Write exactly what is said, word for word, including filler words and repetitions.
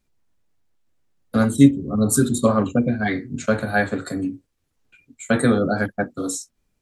انا نسيته انا نسيته صراحه، مش فاكر حاجه، مش فاكر حاجه في الكمين. مش فاكر غير اخر حته بس.